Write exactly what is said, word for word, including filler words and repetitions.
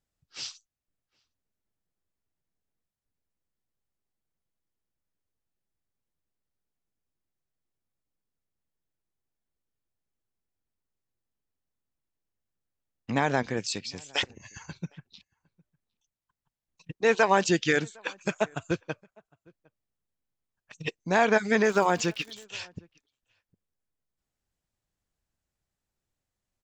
Nereden kredi çekeceğiz? Ne zaman çekiyoruz? Nereden ve ne zaman çekiyoruz?